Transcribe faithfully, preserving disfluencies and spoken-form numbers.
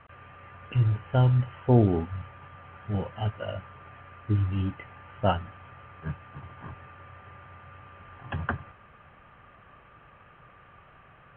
In some form or other, we need fun.